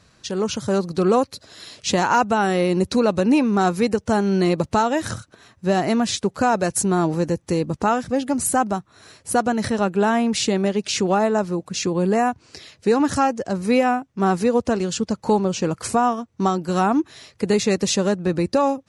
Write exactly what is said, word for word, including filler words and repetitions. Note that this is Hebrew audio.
שלוש אחיות גדולות, שהאבא נטול הבנים מעביד אותן בפרך, והאמא שתוקה בעצמה עובדת בפרך, ויש גם סבא, סבא נכה רגליים שמרי קשורה אליו והוא קשור אליה, ויום אחד אביה מעביר אותה לרשות הכומר של הכפר, מר גרם, כדי שתשרת בביתו,